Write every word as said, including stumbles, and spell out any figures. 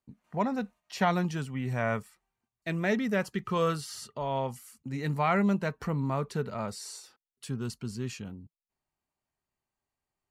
one of the challenges we have, and maybe that's because of the environment that promoted us to this position,